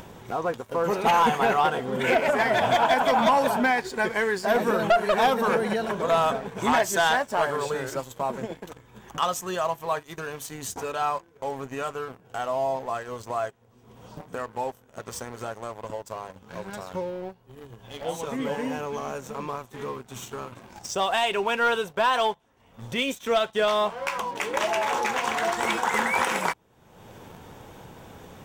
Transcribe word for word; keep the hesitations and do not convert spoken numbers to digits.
That was like the first time, ironically. That's the most match that I've ever seen. Ever, ever. But uh, he matched sat like a release. That's what's popping. Honestly, I don't feel like either M C stood out over the other at all. Like it was like they were both at the same exact level the whole time. Over time. What's up, man? Analyze. I'm gonna have to go with Destruct. So hey, the winner of this battle, Destruct, y'all.